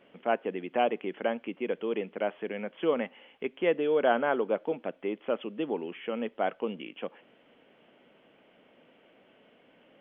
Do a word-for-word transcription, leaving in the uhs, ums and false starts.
infatti ad evitare che i franchi tiratori entrassero in azione e chiede ora analoga compattezza su Devolution e Par Condicio.